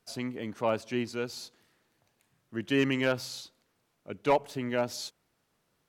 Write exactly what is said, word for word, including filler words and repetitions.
in Christ Jesus, redeeming us, adopting us,